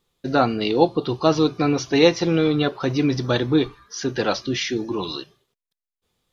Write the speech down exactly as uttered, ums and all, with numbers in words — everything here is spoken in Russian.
Данный опыт указывает на настоятельную необходимость борьбы с этой растущей угрозой.